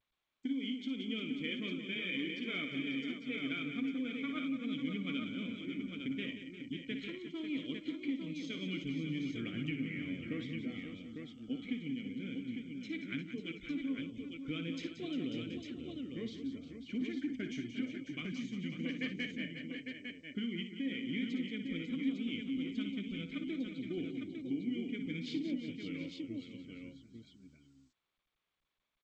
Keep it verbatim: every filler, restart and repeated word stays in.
그리고 이천이 년 대선 때 을지가 관련 사택이랑 삼성의 사과 동상은 유명하잖아요. 근데 이때 삼성이 어떻게 정치자금을 줬는지는 별로 안 유명해요. 그렇습니다. 어떻게 줬냐면은 책 안쪽을 파서 그 안에 채권을 넣어서 채권을 그렇습니다. 조세식 탈출이죠. 망치 숨긴 거. 그리고 이때 이회창 캠프는 삼성이 이회창 캠프는 삼백억 주고 노무현 캠프는 십오억 줬어요. 그렇습니다.